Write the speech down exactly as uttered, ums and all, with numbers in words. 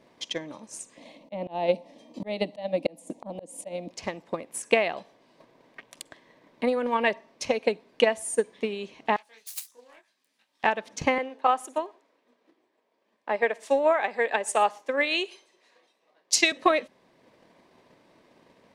journals. And I rated them against on the same ten-point scale. Anyone want to take a guess at the average score out of ten possible? I heard a four. I heard. I saw three. Two point.